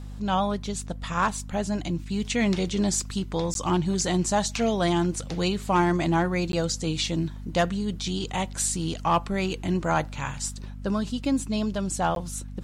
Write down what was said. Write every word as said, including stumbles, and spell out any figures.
acknowledges the past, present, and future Indigenous peoples on whose ancestral lands Wave Farm and our radio station, W G X C, operate and broadcast. The Mohicans named themselves the